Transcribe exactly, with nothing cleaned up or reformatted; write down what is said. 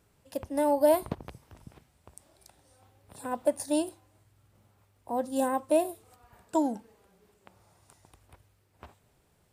कितने हो गए, यहाँ पे थ्री और यहाँ पे टू।